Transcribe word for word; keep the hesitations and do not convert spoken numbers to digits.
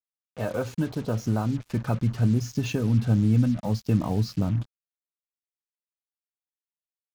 Er öffnete das Land für kapitalistische Unternehmen aus dem Ausland.